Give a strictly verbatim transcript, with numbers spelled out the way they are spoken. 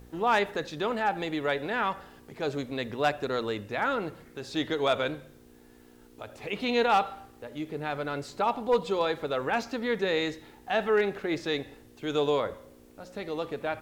life that you don't have maybe right now because we've neglected or laid down the secret weapon, but taking it up that you can have an unstoppable joy for the rest of your days, ever increasing through the Lord. Let's take a look at that